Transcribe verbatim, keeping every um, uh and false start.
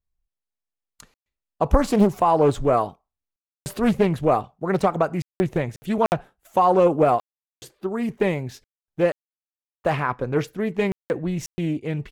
A person who follows well does three things well. We're going to talk about these three things. If you want to follow well, there's three things that, that happen. There's three things that we see in